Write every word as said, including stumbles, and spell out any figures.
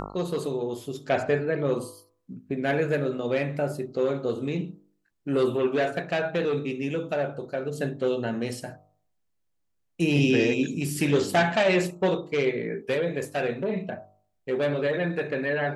o su, sus cassettes de los finales de los noventas y todo el dos mil, los volvió a sacar, pero en vinilo para tocarlos en toda una mesa. Y, y si los saca es porque deben de estar en venta. Que bueno, deben de tener